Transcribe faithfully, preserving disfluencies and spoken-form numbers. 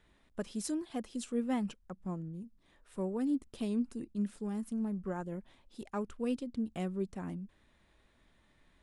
But he soon had his revenge upon me, for when it came to influencing my brother, he outwitted me every time.